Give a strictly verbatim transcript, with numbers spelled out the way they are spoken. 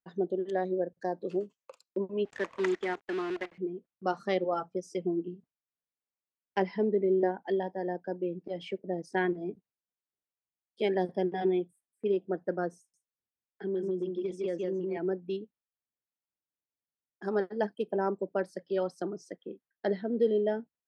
रहमतुल्लाहि व बरकातुहू। उम्मीद करती हूँ कि आप तमाम बहनें बखैर व आफियत से होंगी। अल्हम्दुलिल्लाह, अल्लाह ताला का बेइंतहा शुक्र एहसान है कि अल्लाह ताला ने फिर एक मर्तबा हमें ज़िंदगी जैसी अज़ीम नेमत दी, हम अल्लाह के कलाम को पढ़ सके और समझ सके। अल्हम्दुलिल्लाह,